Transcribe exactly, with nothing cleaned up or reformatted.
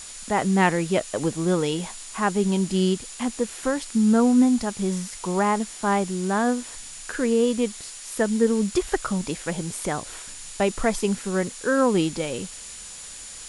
that matter yet with Lily, having indeed, at the first moment of his gratified love, created some little difficulty for himself by pressing for an early day,